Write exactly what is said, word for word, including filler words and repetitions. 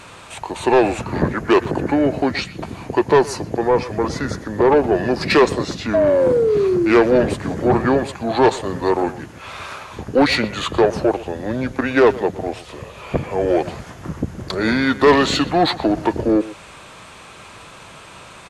Сразу скажу, ребята, кто хочет кататься по нашим российским дорогам, ну в частности я в Омске, в городе Омске ужасные дороги, очень дискомфортно, ну неприятно просто, вот. И даже сидушка вот такого